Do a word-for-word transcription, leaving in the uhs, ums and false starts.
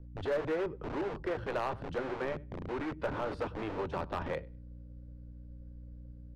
جے دیو روح کے خلاف جنگ میں بری طرح زخمی ہو جاتا ہے۔